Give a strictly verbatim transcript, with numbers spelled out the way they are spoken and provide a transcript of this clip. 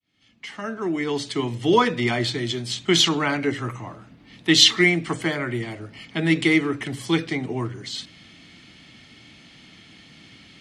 turned her wheels to avoid the ICE agents who surrounded her car. They screamed profanity at her, and they gave her conflicting orders.